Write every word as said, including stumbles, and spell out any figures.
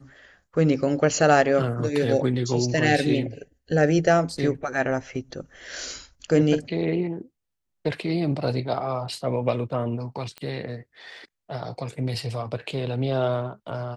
quindi con quel salario Ah, ok, dovevo quindi comunque sostenermi sì, la vita più sì. pagare l'affitto. Eh, Quindi Perché, perché io in pratica stavo valutando qualche, eh, qualche mese fa, perché la mia, eh,